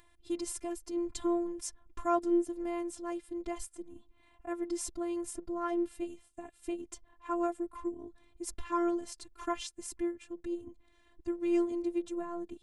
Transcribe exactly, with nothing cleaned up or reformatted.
He discussed in tones problems of man's life and destiny, ever displaying sublime faith that fate, however cruel, is powerless to crush the spiritual being, the real individuality.